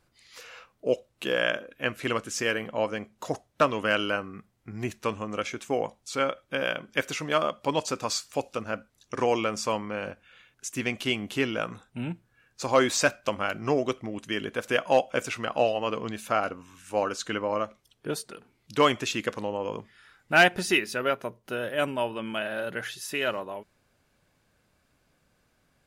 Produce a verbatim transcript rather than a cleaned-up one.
Och eh, en filmatisering av den korta novellen nittonhundratjugotvå. Så jag, eh, eftersom jag på något sätt har fått den här rollen som eh, Stephen King-killen mm. så har jag ju sett de här något motvilligt efter jag, eftersom jag anade ungefär vad det skulle vara. Just det. Du har inte kikat på någon av dem? Nej, precis. Jag vet att eh, en av dem är regisserad av